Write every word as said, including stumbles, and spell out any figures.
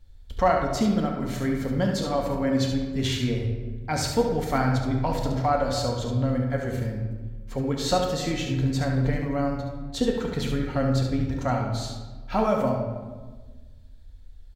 Proudly teaming up with Free for Mental Health Awareness Week this year. As football fans, we often pride ourselves on knowing everything, from which substitution can turn the game around to the quickest route home to beat the crowds. However,